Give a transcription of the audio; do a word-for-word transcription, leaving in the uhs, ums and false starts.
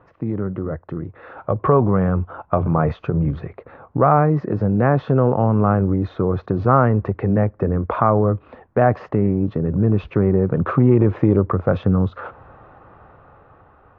Theater Directory, a program of Maestra Music. Rise is a national online resource designed to connect and empower backstage and administrative and creative theater professionals